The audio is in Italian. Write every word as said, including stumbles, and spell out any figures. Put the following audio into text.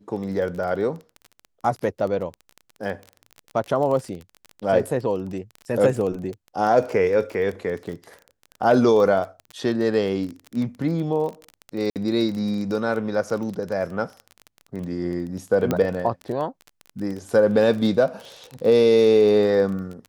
ricco miliardario. Aspetta però. Eh. Facciamo così. Vai. Senza i soldi. Senza okay. i soldi. Ah, ok, ok, ok, ok. Allora, sceglierei il primo e direi di donarmi la salute eterna. Quindi di stare Beh, bene. Ottimo. Di stare bene a vita. E